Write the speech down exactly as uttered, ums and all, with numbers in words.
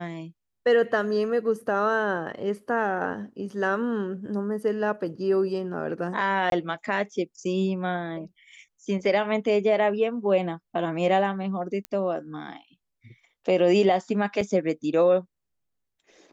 Mae. Pero también me gustaba esta Islam, no me sé el apellido bien, la verdad. Ah, el Macache, sí, mae. Sinceramente ella era bien buena, para mí era la mejor de todas, mae. Pero di lástima que se retiró.